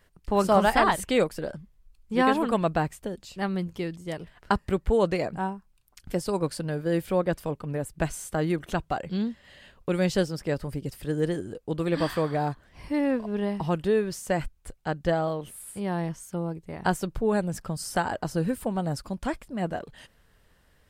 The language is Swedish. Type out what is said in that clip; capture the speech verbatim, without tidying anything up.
på en Sara konsert. Älskar ju också det. Du ja, kanske får hon... komma backstage. Nej men gud, hjälp. Apropå det. Ja. För jag såg också nu, vi har ju frågat folk om deras bästa julklappar. Mm. Och det var en tjej som skrev att hon fick ett frieri. Och då vill jag bara fråga, hur? Har du sett Adele's? Ja, jag såg det. Alltså på hennes konsert. Alltså hur får man ens kontakt med Adele?